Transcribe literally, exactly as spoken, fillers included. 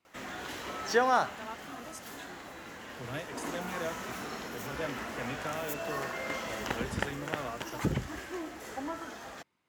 Čoma? Ona je extrémně reaktivní. Vzhledem chemika je to velice zajímavá látka.